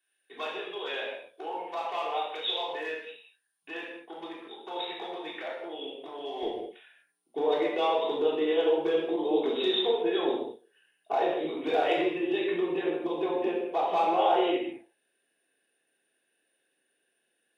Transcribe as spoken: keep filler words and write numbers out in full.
Mas ele não é. O homem vai falar pessoalmente, dele comunica, se comunicar com, com, com o Aguinaldo, com o Daniel, ou mesmo com o Lucas. Se escondeu. Aí, aí ele dizia que não deu, não deu tempo para falar, aí